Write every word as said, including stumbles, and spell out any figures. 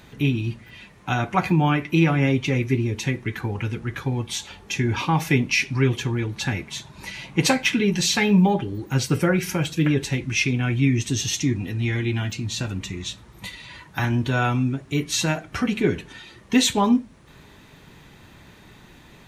E, uh, black and white E I A J video tape recorder that records to half inch reel-to-reel tapes. It's actually the same model as the very first videotape machine I used as a student in the early nineteen seventies, and um, it's uh, pretty good. This one